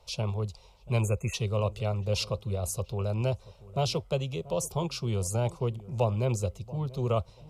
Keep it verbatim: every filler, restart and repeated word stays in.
sem, hogy nemzetiség alapján beskatujázható lenne, mások pedig épp azt hangsúlyozzák, hogy van nemzeti kultúra,